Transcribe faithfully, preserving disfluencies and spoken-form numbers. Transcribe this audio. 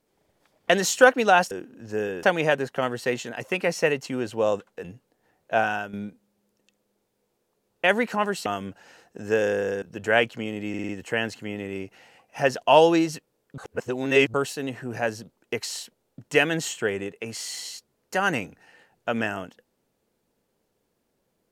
And this struck me last the time we had this conversation. I think I said it to you as well. Um, every conversation, um, the the drag community, the trans community, has always that when a person who has ex- demonstrated a stunning amount